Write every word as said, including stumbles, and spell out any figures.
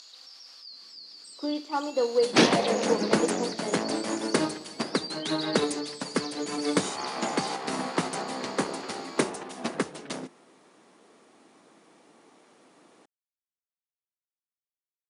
Could you tell me the way to Edinburgh Medical Center?